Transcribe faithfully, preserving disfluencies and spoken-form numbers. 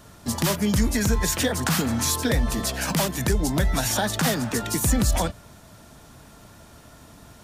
Loving you isn't a scary thing, splendid. On the day we met, my search ended. It seems on